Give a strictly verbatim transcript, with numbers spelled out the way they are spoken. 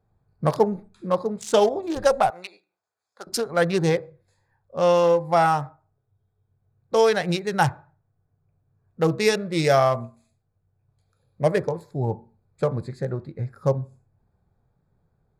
Nó không nó không xấu như các bạn nghĩ, thực sự là như thế. Ờ, và tôi lại nghĩ thế này. Đầu tiên thì uh, nói về có phù hợp cho một chiếc xe đô thị hay không.